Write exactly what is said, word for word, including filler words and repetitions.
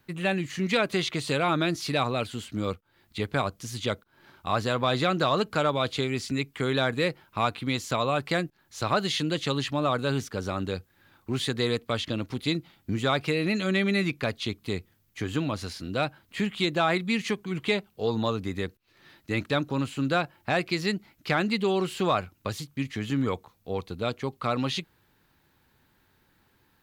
edilen üçüncü ateşkese rağmen silahlar susmuyor. Cephe hattı sıcak. Azerbaycan Dağlık Karabağ çevresindeki köylerde hakimiyet sağlarken saha dışında çalışmalarda hız kazandı. Rusya Devlet Başkanı Putin müzakerenin önemine dikkat çekti. Çözüm masasında Türkiye dahil birçok ülke olmalı dedi. Denklem konusunda herkesin kendi doğrusu var. Basit bir çözüm yok. Ortada çok karmaşık